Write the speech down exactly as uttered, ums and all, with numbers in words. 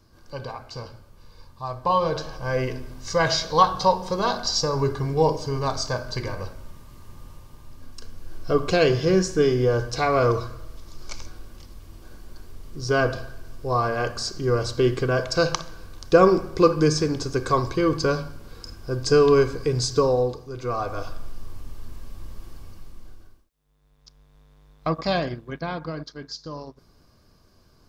adapter. I borrowed a fresh laptop for that, so we can walk through that step together. Okay, here's the uh, Taro Z Y X U S B connector. Don't plug this into the computer until we've installed the driver. Okay, we're now going to install